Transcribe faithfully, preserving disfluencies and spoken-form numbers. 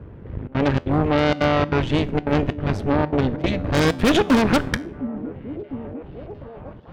أنا اليوم جيت من عند الأسماء من البيت فجأة الحق